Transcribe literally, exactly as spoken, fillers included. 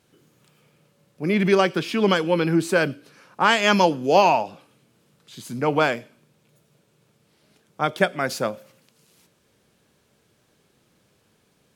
We need to be like the Shulamite woman who said, I am a wall. She said, no way. I've kept myself.